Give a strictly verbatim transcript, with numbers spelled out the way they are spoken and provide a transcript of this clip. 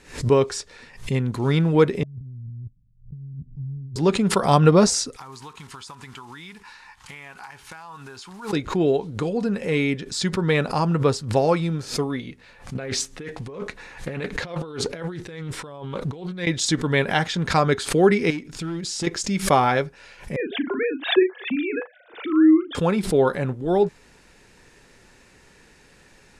books in Greenwood. I was looking for omnibus. I was looking for something to read, and I found this really cool Golden Age Superman Omnibus Volume three. Nice thick book, and it covers everything from Golden Age Superman Action Comics forty-eight through sixty-five, and Superman sixteen through twenty-four, and World